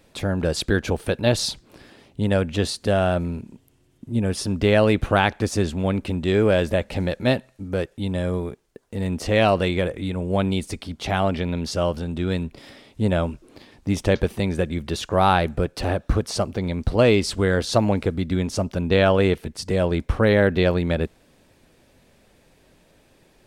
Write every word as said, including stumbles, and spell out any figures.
termed uh, spiritual fitness. You know, just, um, you know, some daily practices one can do as that commitment, but, you know, it entail that you got to, you know, one needs to keep challenging themselves and doing, you know, these type of things that you've described, but to put something in place where someone could be doing something daily, if it's daily prayer, daily meditation,